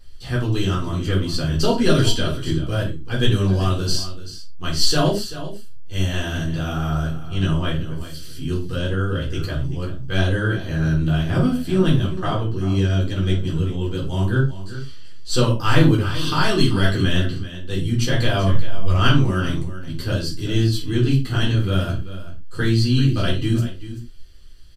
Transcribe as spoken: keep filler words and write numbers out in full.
heavily on longevity science. There'll be other stuff too, but I've been doing a lot of this myself, and uh, you know, I, I feel better. I think I look better, and I have a feeling I'm probably uh, going to make me live a little bit longer. So I would highly recommend that you check out what I'm learning, because it is really kind of uh, crazy, but I do